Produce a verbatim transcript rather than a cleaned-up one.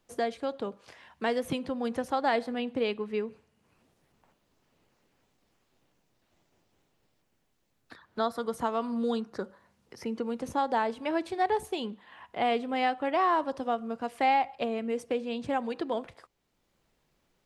cidade que eu tô. Mas eu sinto muita saudade do meu emprego, viu? Nossa, eu gostava muito. Eu sinto muita saudade. Minha rotina era assim: é, de manhã eu acordava, tomava meu café, é, meu expediente era muito bom, porque